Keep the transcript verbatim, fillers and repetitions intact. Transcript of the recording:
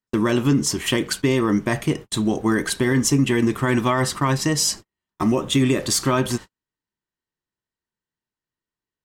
the relevance of Shakespeare and Beckett to what we're experiencing during the coronavirus crisis and what Juliet describes as